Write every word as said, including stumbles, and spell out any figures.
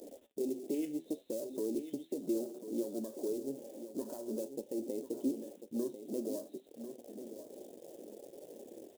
ele teve sucesso, ou ele sucedeu em alguma coisa, no caso dessa sentença aqui, nos negócios.